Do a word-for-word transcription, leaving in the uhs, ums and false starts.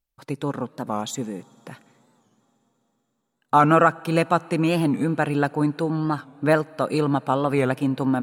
kohti turruttavaa syvyyttä. Anorakki lepatti miehen ympärillä kuin tumma, veltto ilmapallo vieläkin tummempana